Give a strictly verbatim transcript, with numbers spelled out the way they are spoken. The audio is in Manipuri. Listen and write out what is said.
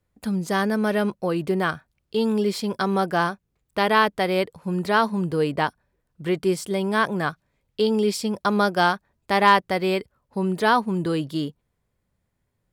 ꯊꯨꯝꯖꯥꯅ ꯃꯔꯝ ꯑꯣꯏꯗꯨꯅ ꯏꯪ ꯂꯤꯁꯤꯡ ꯑꯃꯒ ꯇꯔꯥꯇꯔꯦꯠ ꯍꯨꯝꯗ꯭ꯔꯥꯍꯨꯝꯗꯣꯢꯗ ꯕ꯭ꯔꯤꯇꯤꯁ ꯂꯩꯉꯥꯛꯅ ꯏꯪ ꯂꯤꯁꯤꯡ ꯑꯃꯒ ꯇꯔꯥꯇꯔꯦꯠ ꯍꯨꯝꯗ꯭ꯔꯥꯍꯨꯝꯗꯣꯢꯒꯤ